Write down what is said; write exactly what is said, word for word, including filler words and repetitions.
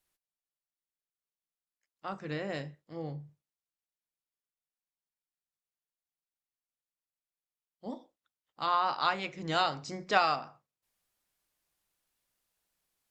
아, 그래? 어. 어? 아, 아예 그냥, 진짜,